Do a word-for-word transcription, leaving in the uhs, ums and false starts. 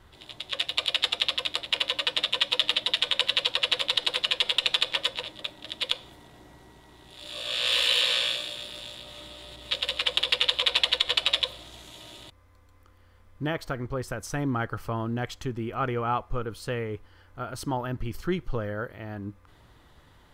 Next, I can place that same microphone next to the audio output of, say, uh, a small M P three player and